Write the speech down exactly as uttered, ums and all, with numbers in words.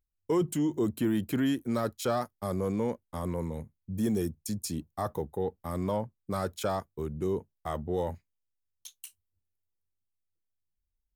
Otu okirikiri na-acha anụnụ anụnụ dị n'etiti akụkụ anọ na-acha odo abụọ.